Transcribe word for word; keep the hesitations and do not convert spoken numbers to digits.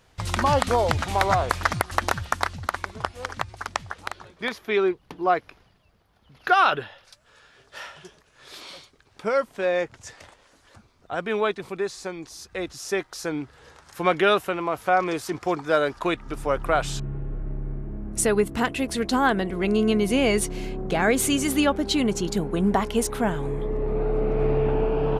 My goal for my life. This feeling like God. Perfect. I've been waiting for this since eighty-six, and for my girlfriend and my family it's important that I quit before I crash. So with Patrick's retirement ringing in his ears, Gary seizes the opportunity to win back his crown.